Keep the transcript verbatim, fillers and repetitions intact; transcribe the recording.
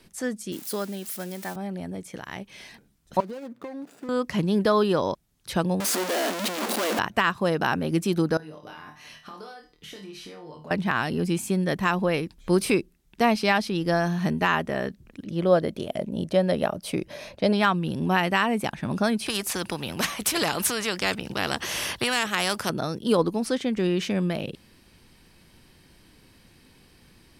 自己做那部分跟大方向连得起来。我觉得公司肯定都有全公司的这个会吧，大会吧，每个季度都有吧。好多设计师我观察，尤其新的他会不去，但实际上是一个很大的遗落的点，你真的要去，真的要明白大家在讲什么。可能你去一次不明白，去两次就该明白了。另外还有可能有的公司甚至于是每